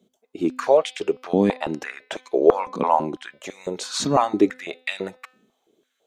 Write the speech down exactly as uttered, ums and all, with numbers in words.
He called to the boy and they took a walk along the dunes surrounding the Ankh.